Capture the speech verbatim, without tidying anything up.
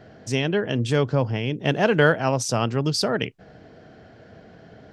Xander and Joe Cohane, and editor Alessandra Lusardi.